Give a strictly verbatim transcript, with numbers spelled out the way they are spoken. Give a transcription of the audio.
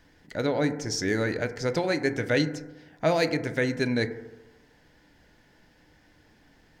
I don't like to say, like, because I don't like the divide. I don't like it dividing the